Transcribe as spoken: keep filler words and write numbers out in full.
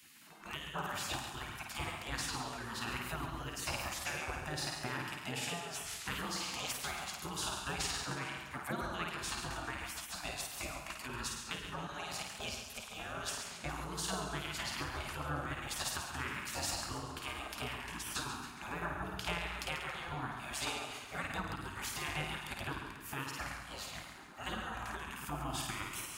When others don't believe the Canadian holders of the film would say for study with this in bad conditions, the L C D frames goes on nice and great. I really like it some of the makes the Smiths feel because it only is easy to use. It also makes us happy whoever managed to stop access to cool Canon cameras. So, no matter what Canon camera you are using, you're going to be able to understand it and pick it up faster and easier. Remember, photos fans.